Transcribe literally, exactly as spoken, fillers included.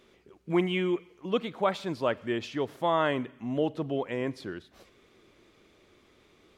When you look at questions like this, you'll find multiple answers.